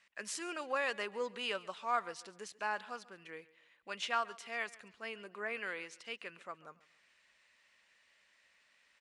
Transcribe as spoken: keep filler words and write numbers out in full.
And soon aware they will be of the harvest of this bad husbandry, when shall the tares complain the granary is taken from them.